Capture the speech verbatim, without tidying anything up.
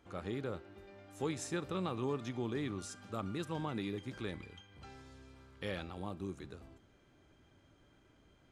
carreira foi ser treinador de goleiros da mesma maneira que Klemer. É, não há dúvida.